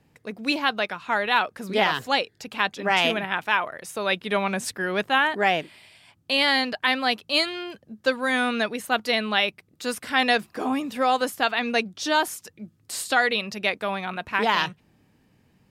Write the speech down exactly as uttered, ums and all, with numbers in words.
like we had like a hard out because we yeah. had a flight to catch in right. two and a half hours. So like you don't want to screw with that. Right. And I'm like in the room that we slept in, like just kind of going through all this stuff. I'm like just starting to get going on the packing. Yeah.